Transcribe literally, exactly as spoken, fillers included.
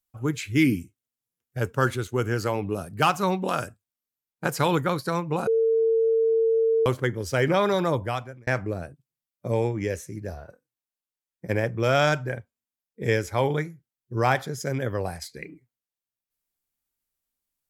which he hath purchased with his own blood. God's own blood. That's Holy Ghost's own blood. Most people say, no, no, no, God doesn't have blood. Oh, yes, he does. And that blood is holy, righteous, and everlasting.